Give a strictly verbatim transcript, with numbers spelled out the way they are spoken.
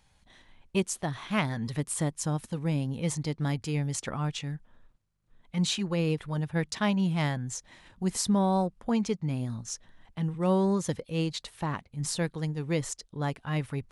"It's the hand that sets off the ring, isn't it, my dear Mister Archer?" And she waved one of her tiny hands with small pointed nails and rolls of aged fat encircling the wrist like ivory